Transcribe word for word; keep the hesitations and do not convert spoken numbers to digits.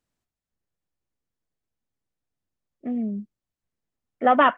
อืมแล้วแบบ